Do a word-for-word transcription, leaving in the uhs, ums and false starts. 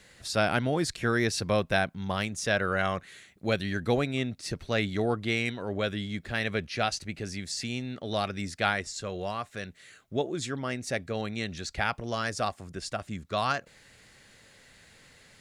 So I'm always curious about that mindset around whether you're going in to play your game or whether you kind of adjust because you've seen a lot of these guys so often. What was your mindset going in? Just capitalize off of the stuff you've got?